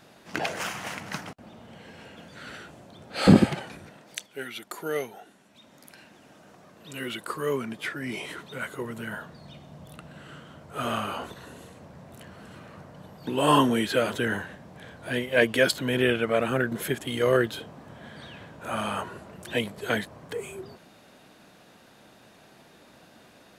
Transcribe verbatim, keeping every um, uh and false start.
There's a crow. There's a crow in a tree back over there. Uh, long ways out there. I, I guesstimated at about one hundred fifty yards. Um, I, I